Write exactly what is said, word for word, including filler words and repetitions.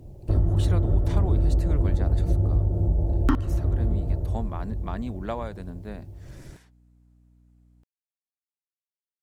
혹시라도 오타로 해시태그를 걸지 않으셨을까? 네, 키스타그램이 이게 더 많이, 많이 올라와야 되는데